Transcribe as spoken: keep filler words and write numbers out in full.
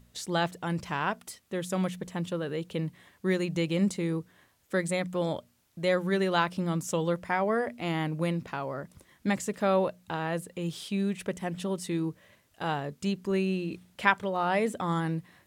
just left untapped. There's so much potential that they can really dig into. For example, they're really lacking on solar power and wind power. Mexico has a huge potential to uh, deeply capitalize on